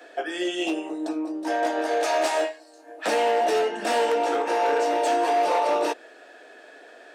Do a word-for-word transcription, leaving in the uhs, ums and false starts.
Hand in hand.